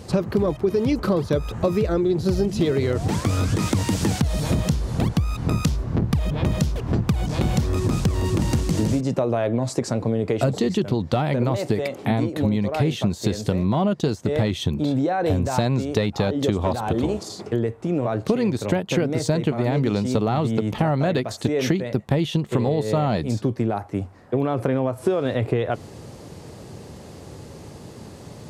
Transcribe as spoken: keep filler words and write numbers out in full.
have come up with a new concept of the ambulance's interior. Digital diagnostics and communication a digital diagnostic and communication system monitors the patient and sends data to hospitals. Putting the stretcher at the center of the ambulance allows the paramedics to treat the patient from all sides.